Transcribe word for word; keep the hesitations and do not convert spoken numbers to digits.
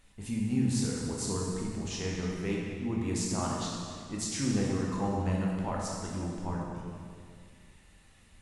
If you knew, sir, what sort of people share your faith, you would be astonished. It's true that you are called men of parts, but you will pardon me.